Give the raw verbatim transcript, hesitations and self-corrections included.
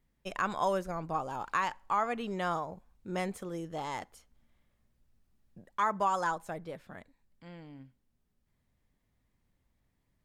I'm always going to ball out. I already know mentally that our ball outs are different. Mm.